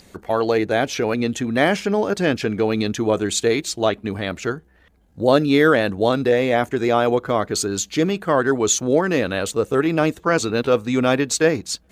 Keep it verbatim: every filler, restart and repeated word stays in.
Parlay that showing into national attention going into other states like New Hampshire. One year and one day after the Iowa caucuses, Jimmy Carter was sworn in as the thirty-ninth President of the United States.